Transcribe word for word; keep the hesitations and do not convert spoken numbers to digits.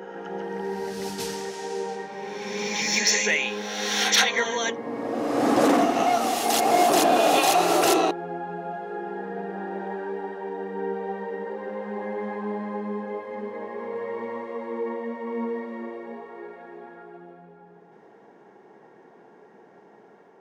You say tiger blood?